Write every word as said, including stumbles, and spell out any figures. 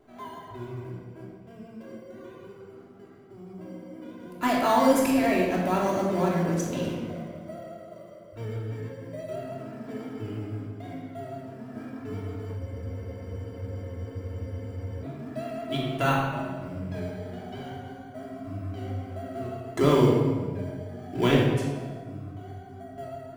I always carry a bottle of water with me. 있다. Go. Went.